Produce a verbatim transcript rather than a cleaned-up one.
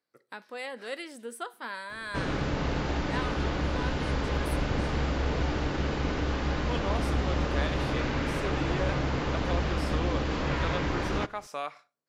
Apoiadores do sofá. É o nome O nosso podcast seria aquela pessoa que ela precisa caçar.